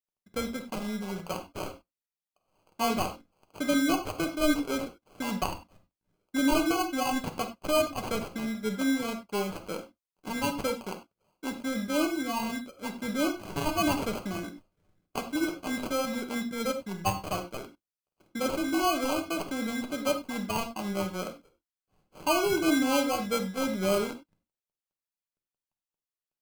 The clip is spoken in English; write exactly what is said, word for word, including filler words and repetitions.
equal to find these vectors. Alright, so the next difference is feedback. You might not want structured assessment within your courses, and that's okay. If you don't want, if you don't have an assessment, at least ensure you include a feedback cycle. There should be a way for students to get feedback on their work. How will they know what they did well